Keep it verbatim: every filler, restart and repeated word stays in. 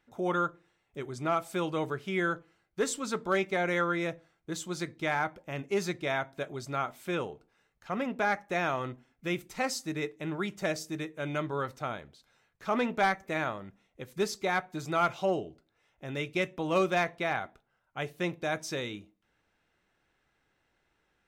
quarter. It was not filled over here. This was a breakout area. This was a gap and is a gap that was not filled. Coming back down, they've tested it and retested it a number of times. Coming back down, if this gap does not hold and they get below that gap, I think that's a